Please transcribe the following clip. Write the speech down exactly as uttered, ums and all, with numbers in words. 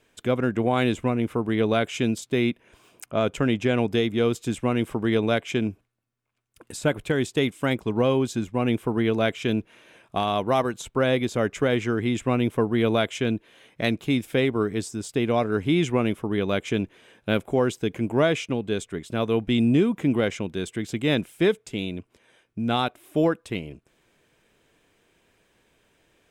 Governor DeWine is running for re-election. State uh, Attorney General Dave Yost is running for re-election. Secretary of State Frank LaRose is running for re-election. Uh, Robert Sprague is our treasurer. He's running for re-election. And Keith Faber is the state auditor. He's running for re-election. And, of course, the congressional districts. Now, there will be new congressional districts. Again, fifteen, not fourteen.